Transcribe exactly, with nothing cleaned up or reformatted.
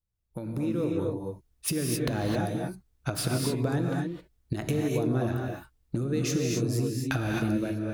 Omu bwire obwo Field Taya, Afrigo Band na El Wamala nibo beeshongozi ababiire